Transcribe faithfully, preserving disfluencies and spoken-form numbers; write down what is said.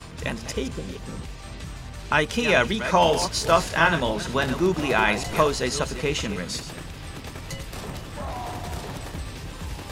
and taking it. IKEA recalls stuffed animals when googly eyes pose a suffocation risk.